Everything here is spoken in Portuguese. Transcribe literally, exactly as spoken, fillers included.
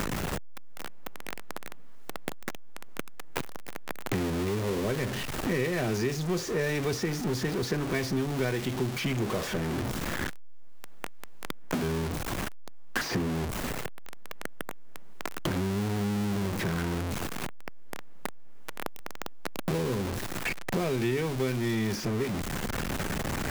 Olha, é, às vezes você, é, você, você, você não conhece nenhum lugar aí que cultiva o café, né? Sim. Hum, tá. Oh, valeu, Vanessa.